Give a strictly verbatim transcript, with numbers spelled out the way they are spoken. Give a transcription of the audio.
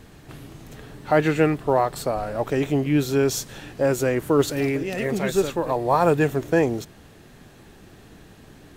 Hydrogen peroxide. Okay, you can use this as a first aid. Yeah, you can use this for a lot of different things.